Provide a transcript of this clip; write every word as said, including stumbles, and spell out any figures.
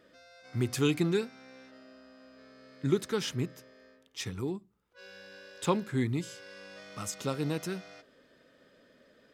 Mitwirkende: Ludger Schmidt, Cello, Tom König, Bassklarinette,